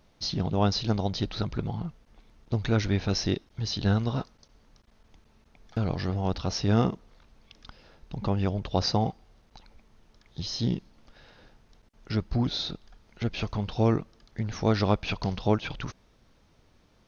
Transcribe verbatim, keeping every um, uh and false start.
Ici, on aura un cylindre entier tout simplement. Donc là, je vais effacer mes cylindres. Alors, je vais en retracer un. Donc environ trois cents. Ici, je pousse, j'appuie sur contrôle. Une fois, je rappuie sur contrôle sur tout.